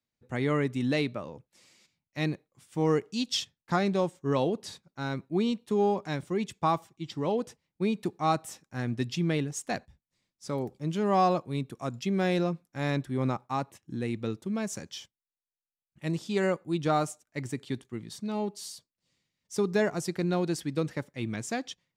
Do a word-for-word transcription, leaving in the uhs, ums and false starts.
priority label. And for each kind of road, um, we need to, and uh, for each path, each road, we need to add um, the Gmail step. So in general, we need to add Gmail and we want to add label to message. And here we just execute previous nodes. So there, as you can notice, we don't have a message,